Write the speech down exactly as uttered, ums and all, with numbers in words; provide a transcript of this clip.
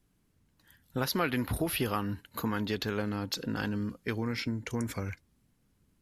Lass mal den Profi ran, kommandierte Lennart in einem ironischen Tonfall.